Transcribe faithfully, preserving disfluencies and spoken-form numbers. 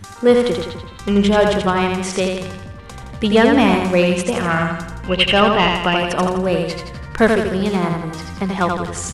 lifted, and judge if I am mistaken. The young man raised the arm, which fell back by its own weight, perfectly inanimate and helpless.